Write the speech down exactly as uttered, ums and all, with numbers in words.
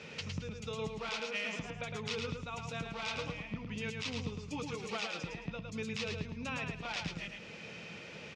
Sinister riders, back gorillas, Southside riders, Nubian cruisers, fortune riders, love million united fighters.